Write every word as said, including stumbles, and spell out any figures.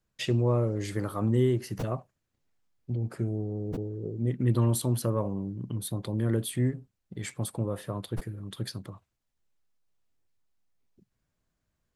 chez moi, euh, je vais le ramener, et cetera. Donc, euh, mais, mais dans l'ensemble, ça va, on, on s'entend bien là-dessus et je pense qu'on va faire un truc, un truc sympa.